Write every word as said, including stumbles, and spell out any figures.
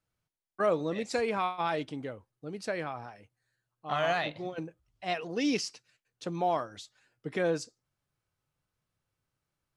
Bro, let me tell you how high it can go. Let me tell you how high. Uh, All right. We're going at least to Mars because